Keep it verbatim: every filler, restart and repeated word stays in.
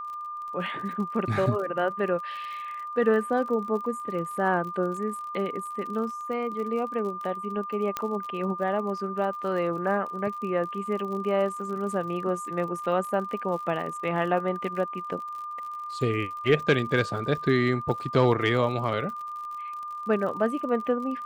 por por todo, ¿verdad? Pero pero estaba como un poco estresada, entonces, eh, este, no sé, yo le iba a preguntar si no quería como que jugáramos un rato de una una actividad que hicieron un día de estos unos amigos, y me gustó bastante como para despejar la mente un ratito. Sí, estaría interesante. Estoy un poquito aburrido, vamos a ver. Bueno, básicamente es muy